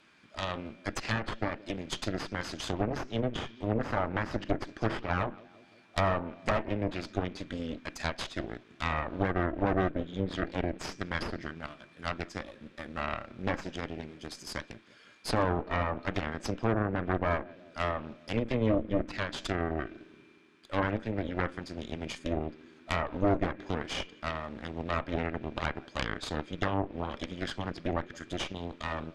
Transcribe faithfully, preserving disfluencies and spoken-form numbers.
um, attach that image to this message. So when this image, when this uh, message gets pushed out, um, that image is going to be attached to it, uh, whether whether the user edits the message or not. And I'll get to and, uh, message editing in just a second. So um, again, it's important to remember that um, anything you, you attach to, or anything that you reference in the image field, uh, will get pushed um, and will not be editable by the player. So if you don't want, if you just want it to be like a traditional um,